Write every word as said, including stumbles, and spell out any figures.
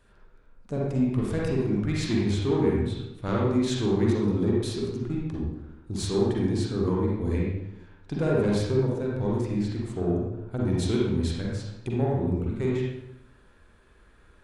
That the prophetic and priestly historians found these stories on the lips of the people and sought in this heroic way to divest them of their polytheistic form and in certain respects immoral implication.